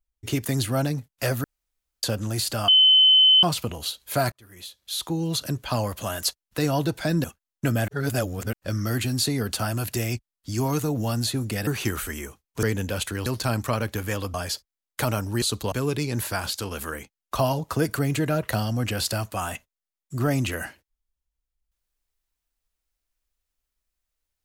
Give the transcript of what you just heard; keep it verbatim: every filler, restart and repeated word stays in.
keep things running, every suddenly stop. Hospitals, factories, schools, and power plants, they all depend on you. No matter the weather, emergency, or time of day, you're the ones who get it. We're here for you. With great industrial real-time product available. Count on real supplyability and fast delivery. Call, click Grainger dot com, or just stop by. Grainger.